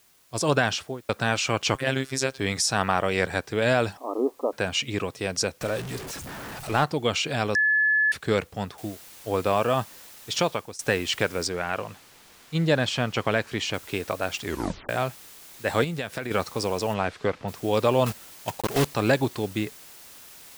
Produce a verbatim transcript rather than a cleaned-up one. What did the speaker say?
Az adás folytatása csak előfizetőink számára érhető el a részletes írott jegyzettel együtt. Látogass el az kör pont hu oldalra, és csatlakozz te is kedvező áron. Ingyenesen csak a legfrissebb két adást érhetsz el, de ha ingyen feliratkozol az onlinekör pont hu oldalon, akkor ott a legutóbbi